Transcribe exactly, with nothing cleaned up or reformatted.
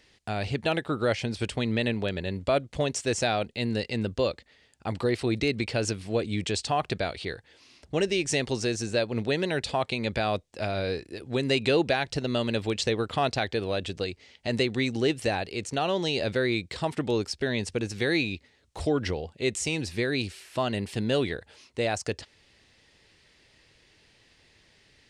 uh, hypnotic regressions between men and women. And Bud points this out in the in the book. I'm grateful he did because of what you just talked about here. One of the examples is, is that when women are talking about uh, when they go back to the moment of which they were contacted allegedly and they relive that, it's not only a very comfortable experience, but it's very cordial. It seems very fun and familiar. They ask a t-